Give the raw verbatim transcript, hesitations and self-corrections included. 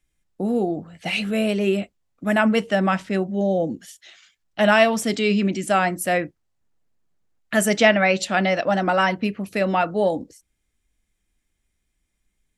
oh, they really, when I'm with them, I feel warmth. And I also do human design. So as a generator, I know that when I'm aligned, people feel my warmth.